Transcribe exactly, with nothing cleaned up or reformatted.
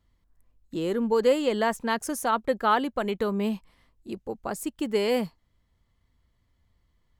ஏறும்போதே எல்லா ஸ்நாக்ஸும் சாப்பிட்டு காலி பண்ணிட்டோமே, இப்போ பசிக்குதே.